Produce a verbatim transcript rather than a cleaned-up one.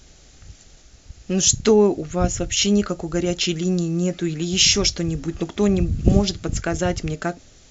Ну что, у вас вообще никакой горячей линии нету или еще что-нибудь? Ну кто не может подсказать мне, как